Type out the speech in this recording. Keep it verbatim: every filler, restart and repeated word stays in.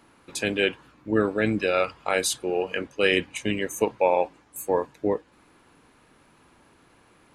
attended Wirreanda High School and played junior football for Port.